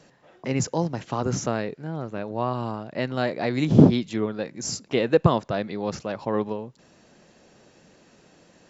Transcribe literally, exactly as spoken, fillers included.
and it's all my father's side. Then I was like, !wah! And like I really hate Jurong like it's okay at that point of time it was like horrible